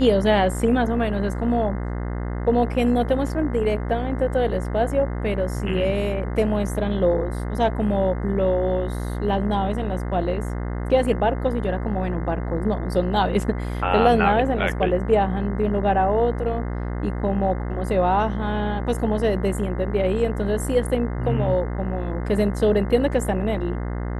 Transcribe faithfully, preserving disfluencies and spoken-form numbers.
Sí, o sea, sí, más o menos, es como, como que no te muestran directamente todo el espacio, pero sí Mm, eh, te muestran los, o sea, como los, las naves en las cuales, es que iba a decir barcos y yo era como, bueno, barcos, no, son naves. Entonces ah, las naves, naves en las ok. cuales viajan de un lugar a otro y cómo, cómo se baja, pues cómo se descienden de ahí. Entonces sí está in- Mm, como, como que se sobreentiende que están en el,